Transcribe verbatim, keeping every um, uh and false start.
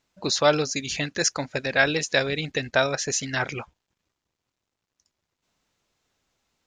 acusó a los dirigentes confederales de haber intentado asesinarlo.